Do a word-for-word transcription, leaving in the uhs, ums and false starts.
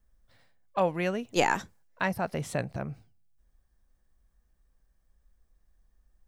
Oh, really? Yeah. I thought they sent them.